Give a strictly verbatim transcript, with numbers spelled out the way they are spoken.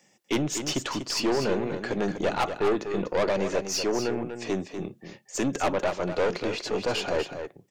Institutionen können ihr Abbild in Organisationen finden, sind aber davon deutlich zu unterscheiden.